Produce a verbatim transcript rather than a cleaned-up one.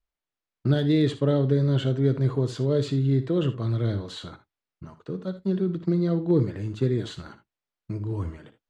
Надеюсь, правда, и наш ответный ход с Васей ей тоже понравился. Но кто так не любит меня в Гомеле, интересно? Гомель.